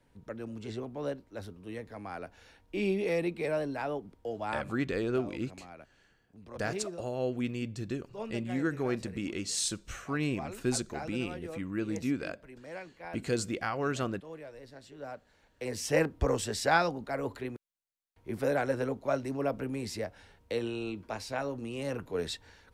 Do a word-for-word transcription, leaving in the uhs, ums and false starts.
perdió muchísimo poder, la sustituye a Kamala. Y Eric era del lado Obama. Every day of the week, that's all we need to do. And you're going to be a supreme physical being if you really do that. Because the hours on the... en ser procesado con cargos criminales y federales, de lo cual dimos la primicia el pasado miércoles,